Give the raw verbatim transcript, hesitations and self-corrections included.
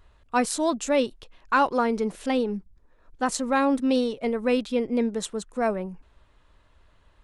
I saw Drake, outlined in flame, that around me in a radiant nimbus was growing.